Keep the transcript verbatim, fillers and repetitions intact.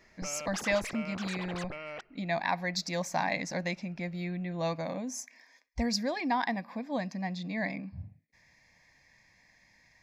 or sales can give you, you know, average deal size, or they can give you new logos. There's really not an equivalent in engineering.